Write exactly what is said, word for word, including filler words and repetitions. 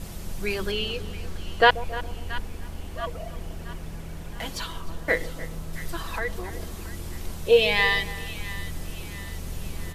Really? That, that, that, that, it's hard. It's a hard one. And